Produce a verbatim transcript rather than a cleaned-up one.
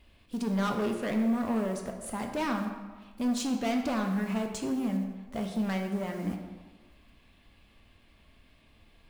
He did not wait for any more orders, but sat down, and she bent down her head to him that he might examine it.